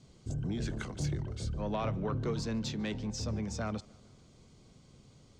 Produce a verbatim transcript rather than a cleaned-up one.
Music comes to humans. A lot of work goes into making something sound